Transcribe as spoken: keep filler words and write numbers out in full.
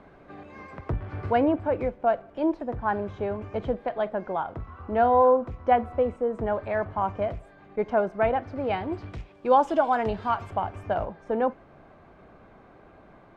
When you put your foot into the climbing shoe, it should fit like a glove. No dead spaces, no air pockets. Your toes right up to the end. You also don't want any hot spots though, so no